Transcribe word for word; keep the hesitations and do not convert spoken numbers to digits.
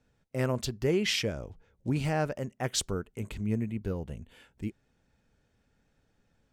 And on today's show, we have an expert in community building, the